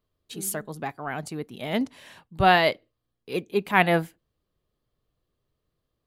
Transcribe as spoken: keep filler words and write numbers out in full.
she mm-hmm. circles back around to at the end. But it, it kind of